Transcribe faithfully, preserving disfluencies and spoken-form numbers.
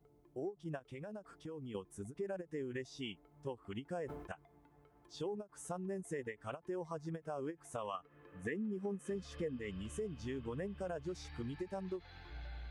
大きな怪我なく競技を続けられて嬉しい、と振り返った。小学さんねん生で空手を始めた植草は、全日本選手権でにせんじゅうごねんから女子組手単独